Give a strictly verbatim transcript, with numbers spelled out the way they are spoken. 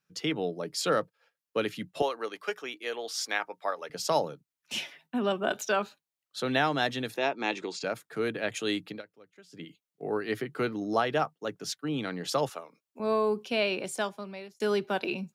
table like syrup. But if you pull it really quickly, it'll snap apart like a solid. I love that stuff. So now imagine if that magical stuff could actually conduct electricity, or if it could light up like the screen on your cell phone. Okay, a cell phone made of silly putty.